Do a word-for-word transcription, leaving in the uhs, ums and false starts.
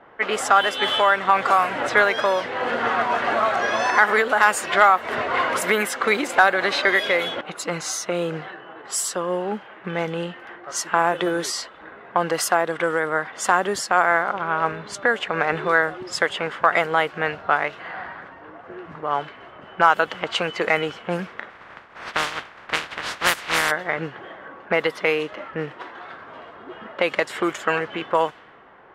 I already saw this before in Hong Kong. It's really cool. Every last drop is being squeezed out of the sugarcane. It's insane. So many sadhus on this side of the river. Sadhus are um, spiritual men who are searching for enlightenment by, well, not attaching to anything. They just live here and meditate, and they get food from the people.